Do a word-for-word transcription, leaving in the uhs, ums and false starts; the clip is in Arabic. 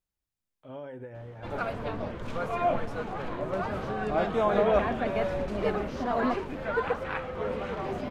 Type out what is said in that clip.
اه ايه ده يعني عارفه جت في دماغي مش هقول لك.